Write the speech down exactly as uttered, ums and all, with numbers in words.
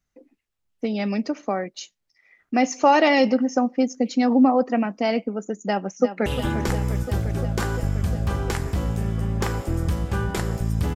Sim, é muito forte. Mas fora a educação física, tinha alguma outra matéria que você se dava super?